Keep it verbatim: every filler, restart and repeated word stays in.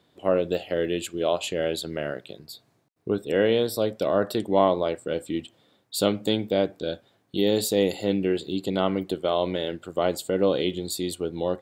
part of the heritage we all share as Americans. With areas like the Arctic Wildlife Refuge, some think that the E S A hinders economic development and provides federal agencies with more